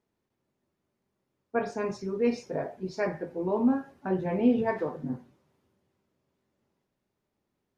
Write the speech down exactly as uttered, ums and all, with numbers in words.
Per Sant Silvestre i Santa Coloma, el gener ja torna.